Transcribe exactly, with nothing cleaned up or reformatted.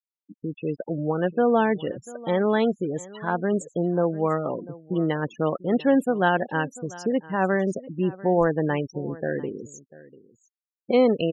features one of the largest and lengthiest caverns in the world. The natural entrance allowed access to the caverns before the nineteen thirties. In